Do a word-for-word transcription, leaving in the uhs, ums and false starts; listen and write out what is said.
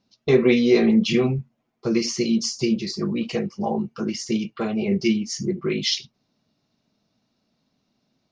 Every year in June, Palisade stages a weekend-long Palisade Pioneer Day celebration.